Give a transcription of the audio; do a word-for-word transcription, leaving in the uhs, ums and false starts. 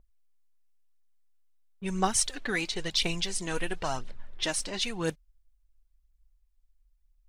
You must agree to the changes noted above, just as you would